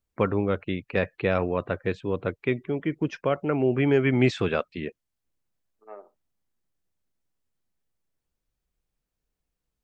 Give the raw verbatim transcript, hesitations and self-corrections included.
पढ़ूंगा कि क्या क्या हुआ था, कैसे हुआ था, कि, क्योंकि कुछ पार्ट ना मूवी में भी मिस हो जाती है। हाँ